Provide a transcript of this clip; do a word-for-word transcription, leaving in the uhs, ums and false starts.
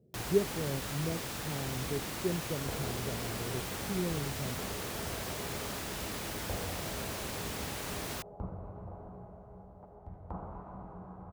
different next time this symptom comes on or this feeling comes on.